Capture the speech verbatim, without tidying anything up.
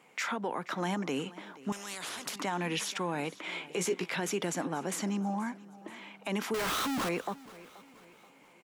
trouble or calamity, when we are hunted down or destroyed, is it because he doesn't love us anymore? And if we are hungry or